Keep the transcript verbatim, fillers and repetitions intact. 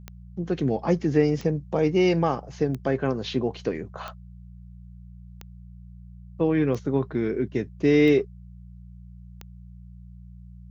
その時も相手全員先輩で、まあ先輩からのしごきというか、そういうのをすごく受けて、